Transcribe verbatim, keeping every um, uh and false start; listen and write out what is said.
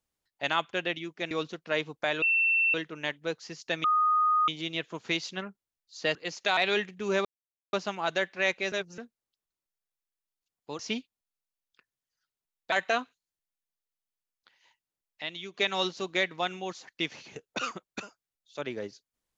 And after that, you can also try for Palo Alto Network System Engineer Professional. So Palo Alto to have some other track as well. For C, Tata. And you can also get one more certificate. Sorry, guys.